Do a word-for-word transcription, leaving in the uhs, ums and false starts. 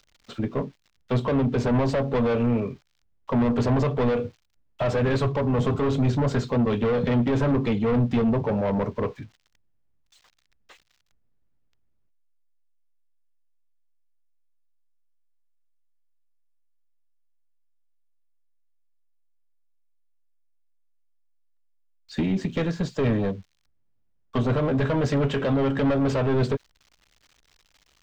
¿Me explico? Entonces cuando empezamos a poder, como empezamos a poder hacer eso por nosotros mismos, es cuando yo empieza lo que yo entiendo como amor propio. Sí, si quieres, este, pues déjame, déjame sigo checando a ver qué más me sale de este